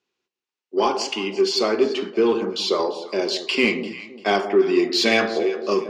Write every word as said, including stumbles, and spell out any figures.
Watzke decided to bill himself as king after the example of